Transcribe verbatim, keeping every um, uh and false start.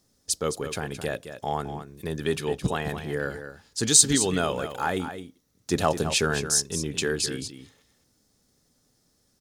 spoke with trying to get on an individual plan here. So just so people know, like I did health insurance in New Jersey.